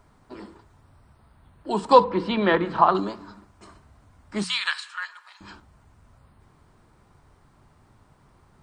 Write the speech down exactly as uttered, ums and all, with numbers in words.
उसको किसी marriage hall में, किसी रेस्टोरेंट